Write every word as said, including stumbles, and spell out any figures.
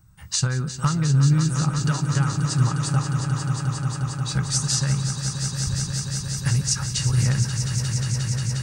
So I'm going to move that dot down to match that dot, so it's the same, and it's actually here.